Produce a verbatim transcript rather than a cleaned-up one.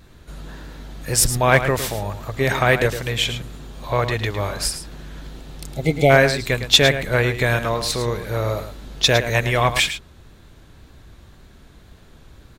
is microphone. Okay, high definition audio device. Okay guys, you can check, uh, you can also uh, check any option